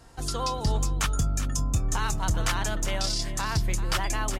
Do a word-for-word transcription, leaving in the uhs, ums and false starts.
So I popped a lot of pills. I freak you like I